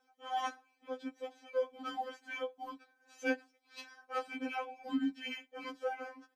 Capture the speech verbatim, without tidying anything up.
Значит, все равно новости от секс. Особенно у людей по национальным